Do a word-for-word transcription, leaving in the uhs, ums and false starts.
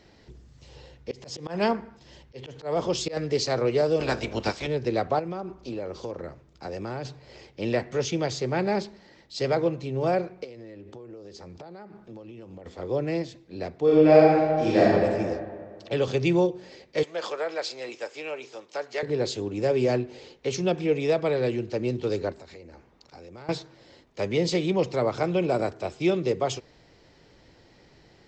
Esta semana estos trabajos se han desarrollado en las Diputaciones de La Palma y La Aljorra. Además, en las próximas semanas se va a continuar en el pueblo de Santana, Molinos Marfagones, La Puebla y La Parecida. El objetivo es mejorar la señalización horizontal, ya que la seguridad vial es una prioridad para el Ayuntamiento de Cartagena. Además, también seguimos trabajando en la adaptación de pasos